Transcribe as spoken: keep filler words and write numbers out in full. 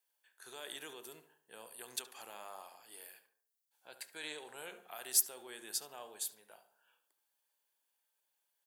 그가 이르거든 영접하라. 예. 아, 특별히 오늘 아리스타고에 대해서 나오고 있습니다.